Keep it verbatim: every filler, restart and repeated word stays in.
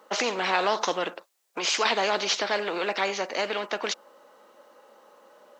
فين ما هي علاقة برضه، مش واحد هيقعد يشتغل ويقول لك عايزة أتقابل وأنت كل